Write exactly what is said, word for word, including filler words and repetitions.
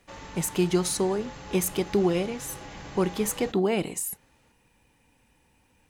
¿Es que yo soy? ¿Es que tú eres? ¿Por qué es que tú eres?